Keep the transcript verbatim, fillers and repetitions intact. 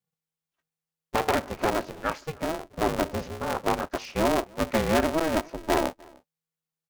Va practicar la gimnàstica, l'atletisme, la natació, l'hoquei herba i el futbol.